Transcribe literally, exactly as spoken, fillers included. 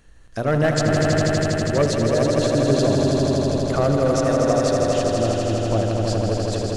At our next meeting, once unanimously resolved, Conroy's animosity should not be quietly submitted to.